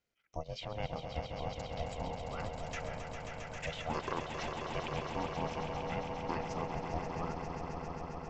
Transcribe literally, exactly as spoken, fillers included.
Positionnez-vous.